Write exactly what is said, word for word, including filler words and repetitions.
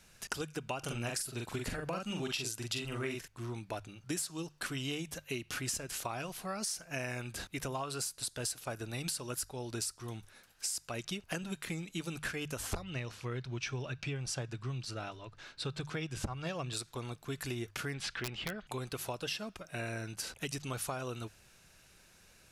click the button next to the Quick Hair button, which is the Generate Groom button. This will create a preset file for us, and it allows us to specify the name. So let's call this groom Spiky, and we can even create a thumbnail for it, which will appear inside the groom's dialog. So to create the thumbnail, I'm just going to quickly print screen here, go into Photoshop and edit my file in the